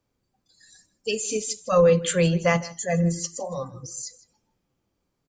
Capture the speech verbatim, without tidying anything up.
This is poetry that transforms.